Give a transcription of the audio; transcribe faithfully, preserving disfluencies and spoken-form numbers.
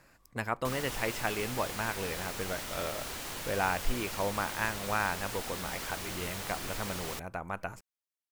นะครับตรงนี้จะใช้ชาเลนจ์บ่อยมากเลยนะครับเป็นแบบเออเวลาที่เขามาอ้างว่านะบทกฎหมายขัดหรือแย้งกับรัฐธรรมนูญนะตามมาตรา